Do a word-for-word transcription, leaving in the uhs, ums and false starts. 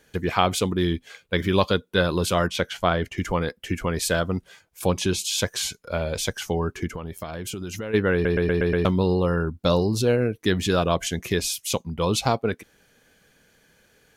If you have somebody, like if you look at uh, Lazard six five, two twenty, two twenty-seven, Funchess six four, two twenty-five. So there's very, very, very, very similar builds there. It gives you that option in case something does happen.